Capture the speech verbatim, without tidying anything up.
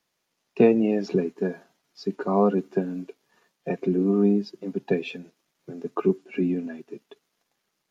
Ten years later, Segal returned at Lowry's invitation when the group reunited.